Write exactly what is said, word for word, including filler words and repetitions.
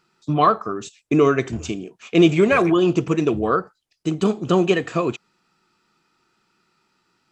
markers in order to continue. And if you're not willing to put in the work, then don't don't get a coach.